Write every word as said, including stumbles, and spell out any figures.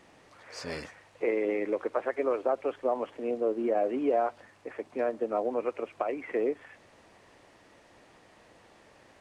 Sí. Eh, lo que pasa que los datos que vamos teniendo día a día, efectivamente en algunos otros países,